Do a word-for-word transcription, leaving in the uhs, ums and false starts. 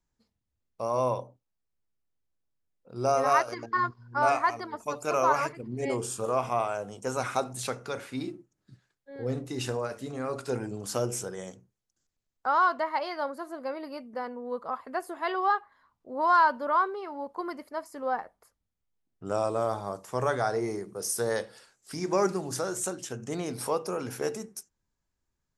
اه. لا لحد لا بقى، يعني، اه لا لحد انا ما بفكر استقطبوا على اروح واحد اكمله تاني. الصراحة، يعني كذا حد شكر فيه، مم. وانتي شوقتيني اكتر للمسلسل يعني. اه ده حقيقي، ده مسلسل جميل جدا واحداثه حلوة، وهو درامي وكوميدي في نفس الوقت. لا لا هتفرج عليه، بس في برضه مسلسل شدني الفترة اللي فاتت،